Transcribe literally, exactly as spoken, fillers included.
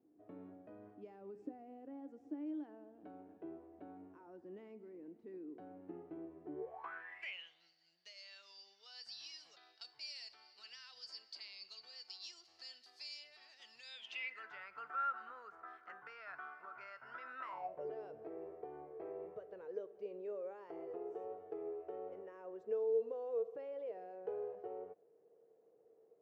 Yeah, I was sad as a sailor, I was an angry one too. Then there was you, appeared when I was entangled with youth and fear. And nerves jingle jangled, vermouth and beer were getting me mangled up. But then I looked in your eyes, and I was no more a failure.